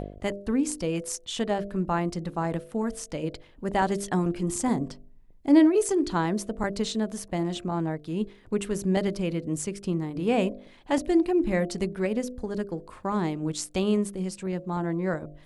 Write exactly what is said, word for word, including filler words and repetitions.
that three states should have combined to divide a fourth state without its own consent. And in recent times, the partition of the Spanish monarchy, which was meditated in sixteen ninety-eight, has been compared to the greatest political crime which stains the history of modern Europe,